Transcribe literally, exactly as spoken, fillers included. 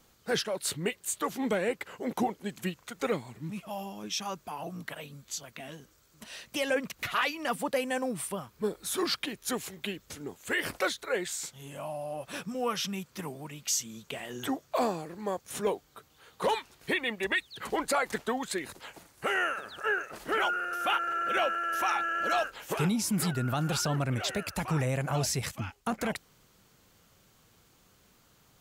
Er steht mitten auf dem Weg und kommt nicht weiter dran. Ja, ist halt Baumgrenze, gell? Die lassen keinen von denen rauf. Sonst gibt's auf dem Gipfel noch Fichtenstress. Ja, musst nicht traurig sein, gell? Du armer Pflock. Komm, ich nimm dich mit und zeig dir die Aussicht. Genießen Sie den Wandersommer mit spektakulären Aussichten. Attraktiv